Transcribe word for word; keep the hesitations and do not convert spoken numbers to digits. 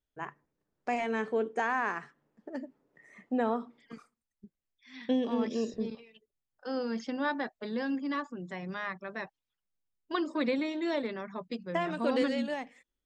ละไปอนาคตจ้าเนาะอืมโออืมอืเคมอืมเออฉันว่าแบบเป็นเรื่องที่น่าสนใจมากแล้วแบบมันคุยได้เรื่อยๆเลยเนาะท็อปิกแบบเนี้ยใช่มันกดเพราะว่ามันได้เรื่อย